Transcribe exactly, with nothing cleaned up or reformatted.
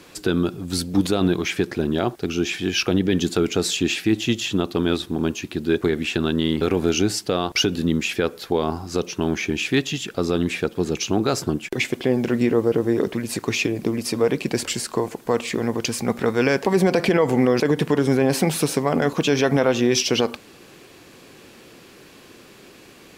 System wzbudzany oświetlenia, także ścieżka nie będzie cały czas się świecić, natomiast w momencie, kiedy pojawi się na niej rowerzysta, przed nim światła zaczną się świecić, a za nim światła zaczną gasnąć. Oświetlenie drogi rowerowej od ulicy Kościelnej do ulicy Baryki to jest wszystko w oparciu o nowoczesne oprawy L E D. Powiedzmy takie nowum, no, tego typu rozwiązania są stosowane, chociaż jak na razie jeszcze rzadko.